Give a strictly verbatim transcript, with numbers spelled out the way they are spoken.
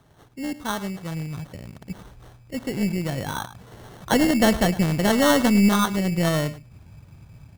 No problems running my family. It's as easy as that. I did the best I can, but I realize I'm not going to do